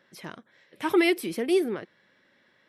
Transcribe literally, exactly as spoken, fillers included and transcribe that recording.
强。他后面也举一些例子嘛，